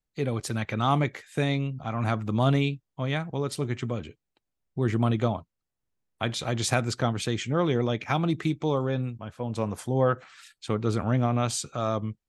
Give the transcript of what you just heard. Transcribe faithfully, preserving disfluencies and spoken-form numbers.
you know, it's an economic thing. I don't have the money. Oh yeah. Well, let's look at your budget. Where's your money going? I just, I just had this conversation earlier. Like, how many people are in, my phone's on the floor, so it doesn't ring on us. Um,